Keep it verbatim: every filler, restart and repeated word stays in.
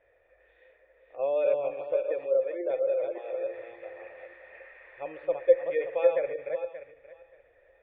और हम सबके मुरब्बी डॉक्टर हम सब पे कृपा कर